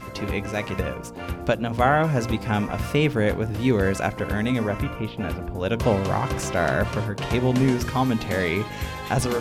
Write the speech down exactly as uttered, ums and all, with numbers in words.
to executives. But Navarro has become a favorite with viewers after earning a reputation as a political rock star for her cable news commentary. As a